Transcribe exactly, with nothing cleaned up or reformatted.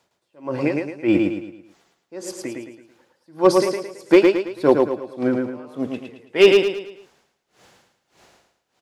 Chama respeito. Respeito. Se você respeita o seu consumidor,